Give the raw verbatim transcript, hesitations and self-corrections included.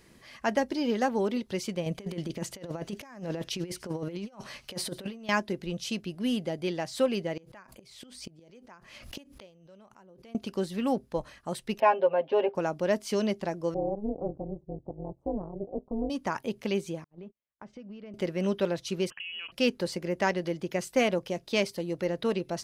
Ad aprire i lavori il presidente del Dicastero Vaticano, l'arcivescovo Veglion, che ha sottolineato i principi guida della solidarietà e sussidiarietà che tendono all'autentico sviluppo, auspicando maggiore collaborazione tra governi, organismi internazionali e comunità ecclesiali. A seguire è intervenuto l'arcivescovo Chetto, segretario del Dicastero, che ha chiesto agli operatori pastorali